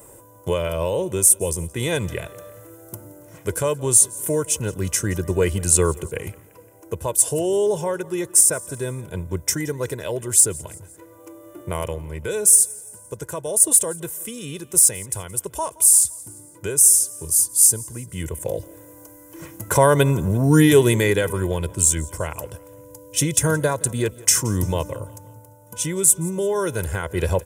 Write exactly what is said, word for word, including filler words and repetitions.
Well, this wasn't the end yet. The cub was fortunately treated the way he deserved to be. The pups wholeheartedly accepted him and would treat him like an elder sibling. Not only this, but the cub also started to feed at the same time as the pups. This was simply beautiful. Carmen really made everyone at the zoo proud. She turned out to be a true mother. She was more than happy to help